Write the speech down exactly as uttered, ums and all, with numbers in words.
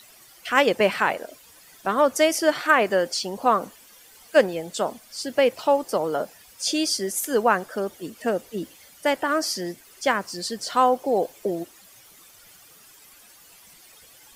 他也被害了，然后这次害的情况更严重，是被偷走了七十四万颗比特币，在当时价值是超过五